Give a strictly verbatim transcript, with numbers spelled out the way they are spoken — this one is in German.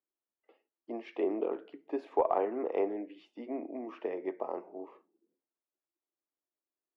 In Stendal gibt es vor allem einen wichtigen Umsteigebahnhof.